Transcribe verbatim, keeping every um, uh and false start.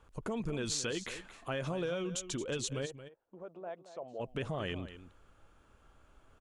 For company's sake, I hallowed to Esme, who had lagged somewhat behind.